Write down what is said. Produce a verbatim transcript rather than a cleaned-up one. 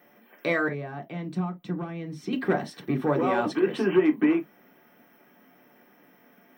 area and talk to Ryan Seacrest before well, the Oscars. This is a big